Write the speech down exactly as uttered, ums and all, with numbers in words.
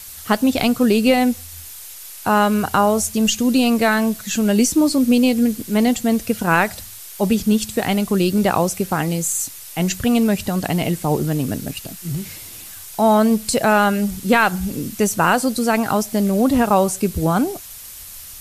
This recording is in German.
hat mich ein Kollege ähm, aus dem Studiengang Journalismus und Medienmanagement gefragt, ob ich nicht für einen Kollegen, der ausgefallen ist, einspringen möchte und eine L V übernehmen möchte. Mhm. Und ähm, ja, das war sozusagen aus der Not heraus geboren.